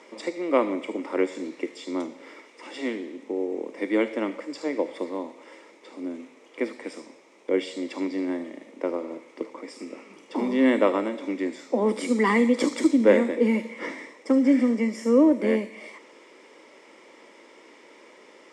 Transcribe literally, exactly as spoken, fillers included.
책임감은 조금 다를 수는 있겠지만 사실 뭐 데뷔할 때랑 큰 차이가 없어서 저는 계속해서 열심히 정진해 나가도록 하겠습니다. 정진해 어. 나가는 정진수. 어, 지금 라임이 척척인데요. 네, 네. 예. 정진 정진수. 네. 네.